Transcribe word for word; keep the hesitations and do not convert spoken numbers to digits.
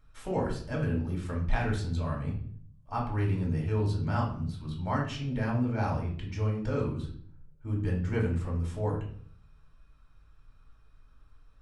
Force, evidently from Patterson's army, operating in the hills and mountains, was marching down the valley to join those who had been driven from the fort.